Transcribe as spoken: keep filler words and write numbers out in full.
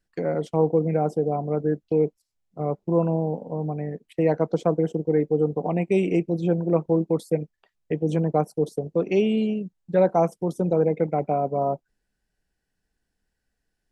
আহ, সহকর্মীরা আছে বা আমাদের তো আহ, পুরনো আহ, মানে সেই একাত্তর সাল থেকে শুরু করে এই পর্যন্ত অনেকেই এই পজিশন গুলো হোল্ড করছেন, এই পজিশনে কাজ করছেন। তো এই যারা কাজ করছেন তাদের একটা ডাটা বা